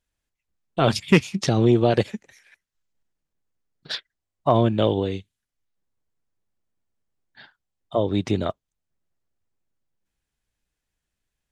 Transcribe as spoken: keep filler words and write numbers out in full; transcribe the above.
Okay, tell me about it. Oh, no way. Oh, we do not.